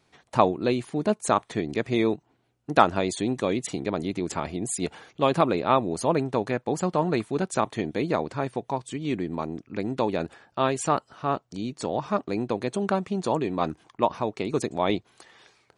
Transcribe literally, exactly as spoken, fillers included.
投利庫德集團嘅票。但係選舉前嘅民意調查顯示，內塔尼亞胡所領導嘅保守黨利庫德集團比猶太復國主義聯盟領導人艾薩赫爾佐克領導嘅中間偏左聯盟落後幾個席位。